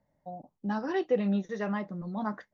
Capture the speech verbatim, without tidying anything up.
流れてる水じゃないと飲まなく